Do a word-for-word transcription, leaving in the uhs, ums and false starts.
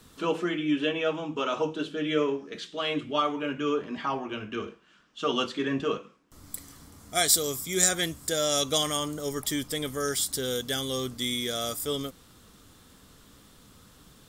Feel free to use any of them, but I hope this video explains why we're going to do it and how we're going to do it. So let's get into it. Alright, so if you haven't uh, gone on over to Thingiverse to download the uh, filament